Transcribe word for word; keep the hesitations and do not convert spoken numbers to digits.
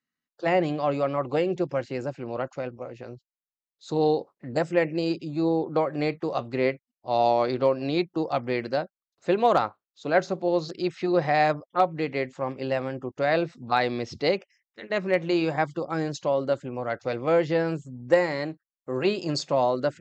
planning or you are not going to purchase a Filmora twelve version. So definitely you don't need to upgrade or you don't need to update the Filmora. So let's suppose if you have updated from eleven to twelve by mistake, then definitely you have to uninstall the Filmora twelve versions, then reinstall the